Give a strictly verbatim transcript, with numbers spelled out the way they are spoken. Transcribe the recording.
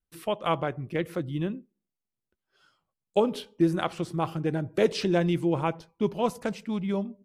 fortarbeiten, Geld verdienen und diesen Abschluss machen, der dann Bachelor-Niveau hat. Du brauchst kein Studium,